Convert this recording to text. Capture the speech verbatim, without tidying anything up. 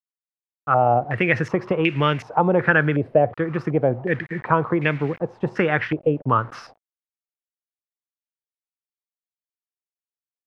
Uh, I think I said six to eight months. I'm going to kind of maybe factor, just to give a, a concrete number, let's just say actually eight months.